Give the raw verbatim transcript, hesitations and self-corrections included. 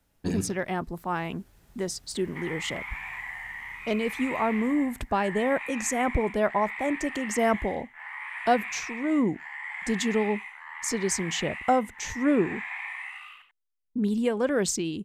consider amplifying this student leadership. And if you are moved by their example, their authentic example of true digital citizenship, of true media literacy,